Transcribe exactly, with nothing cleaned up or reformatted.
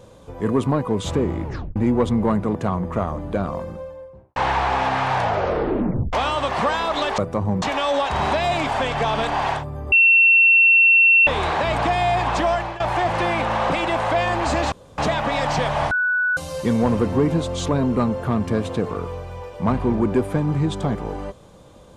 It was Michael's stage, and he wasn't going to let the town crowd down. Well, the crowd let, let the home you know what they think of it. They gave Jordan a fifty. He defends his championship. In one of the greatest slam dunk contests ever, Michael would defend his title